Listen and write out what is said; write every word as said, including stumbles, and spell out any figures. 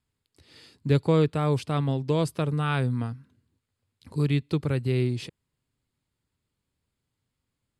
Dėkoju tau už tą maldos tarnavimą, kurį tu pradėjai